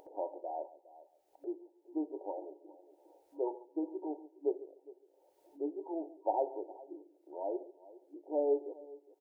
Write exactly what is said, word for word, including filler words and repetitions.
talk about is physical energy. So physical fitness, physical vibrancy, right? Because